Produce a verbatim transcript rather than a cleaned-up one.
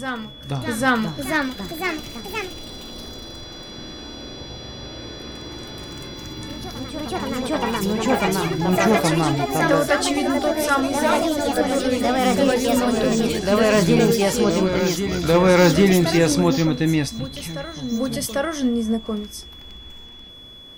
Замок. Да. Замок. Да. Замок. Да. Замок. Замок. Ну что там нам? Ну что там нам? Ну что там нам? Ну что там нам? Это вот очевидно тот самый замок. Давай разделимся и осмотрим это место. Давай разделимся и осмотрим это место. Давай разделимся и осмотрим это место. Будь осторожен, незнакомец.